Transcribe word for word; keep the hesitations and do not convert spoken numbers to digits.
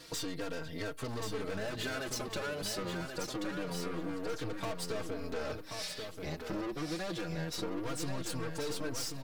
So you gotta you gotta put a little bit of an edge on it sometimes. So that's what we're doing. We're, we're working the pop stuff and uh, and put a little bit of an edge on there. So we want some some replacements.